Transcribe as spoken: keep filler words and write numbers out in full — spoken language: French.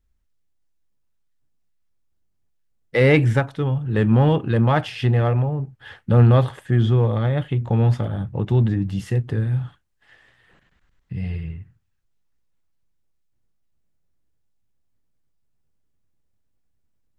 Exactement. Les, mo- les matchs, généralement, dans notre fuseau horaire, ils commencent à- autour de dix-sept heures. Et